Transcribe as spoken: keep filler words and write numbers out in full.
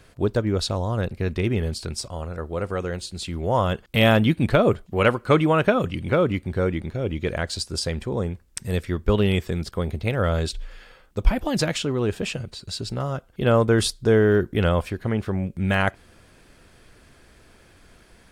with W S L on it and get a Debian instance on it or whatever other instance you want. And you can code whatever code you want to code. You can code, you can code, you can code. You get access to the same tooling. And if you're building anything that's going containerized, the pipeline's actually really efficient. This is not, you know, there's there, you know, if you're coming from Mac,